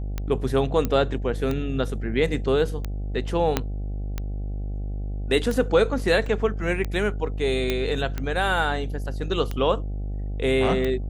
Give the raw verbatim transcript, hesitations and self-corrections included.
lo pusieron con toda la tripulación, la superviviente y todo eso. De hecho, de hecho se puede considerar que fue el primer Reclaimer porque en la primera infestación de los Flood, eh, ¿Ah?